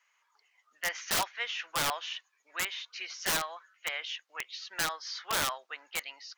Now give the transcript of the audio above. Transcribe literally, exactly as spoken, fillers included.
The selfish Welsh wish to sell fish which smells swell when getting